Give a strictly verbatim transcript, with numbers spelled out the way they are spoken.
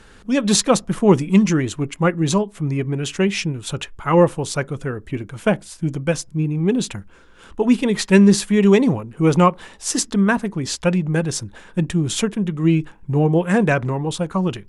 We have discussed before the injuries which might result from the administration of such powerful psychotherapeutic effects through the best-meaning minister, but we can extend this fear to anyone who has not systematically studied medicine and to a certain degree normal and abnormal psychology.